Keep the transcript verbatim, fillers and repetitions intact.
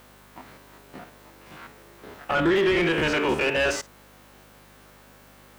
I'm reading the physical fitness.